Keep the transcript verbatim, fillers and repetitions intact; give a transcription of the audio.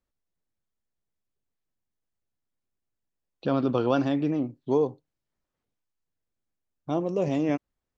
क्या मतलब भगवान है कि नहीं वो? हाँ मतलब है ही है।